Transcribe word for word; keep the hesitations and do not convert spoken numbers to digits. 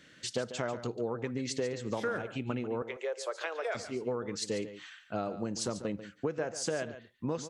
stepchild to Oregon these days with all sure. the Nike money Oregon gets. So I kind of like yeah. to see Oregon State uh, win something. With that said, most